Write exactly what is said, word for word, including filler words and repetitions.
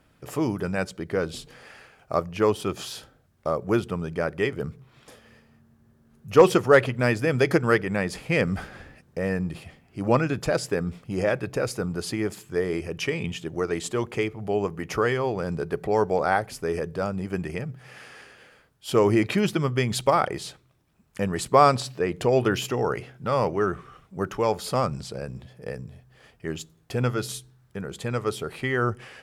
the food, and that's because of Joseph's uh, wisdom that God gave him. Joseph recognized them. They couldn't recognize him, and he wanted to test them. He had to test them to see if they had changed. Were they still capable of betrayal and the deplorable acts they had done even to him? So he accused them of being spies. In response, they told their story. No, we're we're twelve sons, and and here's ten of us. You know, there's ten of us are here.